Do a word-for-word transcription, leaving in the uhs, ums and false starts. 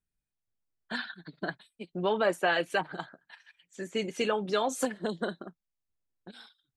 Bon, bah ça, ça, c'est c'est- c'est l'ambiance.